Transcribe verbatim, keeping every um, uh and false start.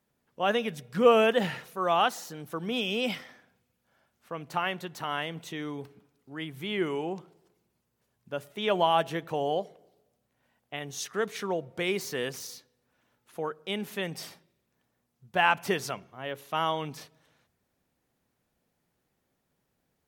Well, I think it's good for us and for me from time to time to review the theological and scriptural basis for infant baptism. I have found